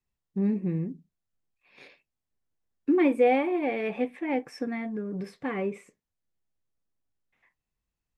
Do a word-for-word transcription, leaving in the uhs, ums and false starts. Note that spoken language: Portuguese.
Uhum. Mas é reflexo, né, do- dos pais.